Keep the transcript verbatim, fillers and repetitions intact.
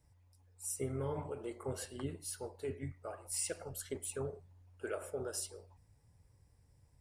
Ces membres des conseillers sont élus par les circonscriptions de la fondation.